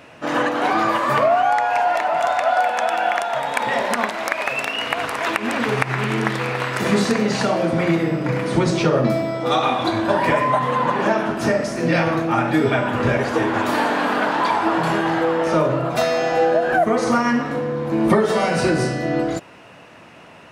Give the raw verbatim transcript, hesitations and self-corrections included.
If you sing this song with me in Swiss German. Uh-uh. Okay. You have to text it. Yeah, I do have to text it. So, first line, first line says,